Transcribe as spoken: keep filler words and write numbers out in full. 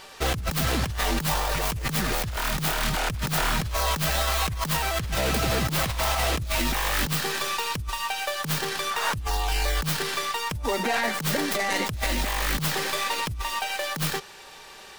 We're back from dead.